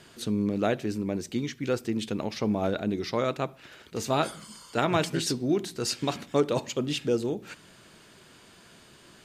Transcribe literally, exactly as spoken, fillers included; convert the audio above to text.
zum Leidwesen meines Gegenspielers, den ich dann auch schon mal eine gescheuert habe. Das war damals nicht so gut, das macht man heute auch schon nicht mehr so.